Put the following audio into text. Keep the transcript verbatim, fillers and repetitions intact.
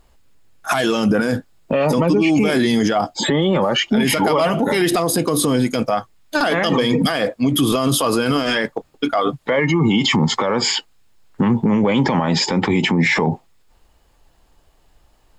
Highlander, né? É, São tudo que... velhinho já. Sim, eu acho que eles enjoa, acabaram né, porque eles estavam sem condições de cantar. Ah, é, também. Ah, é, muitos anos fazendo é complicado. Perde o ritmo, os caras não, não aguentam mais tanto ritmo de show.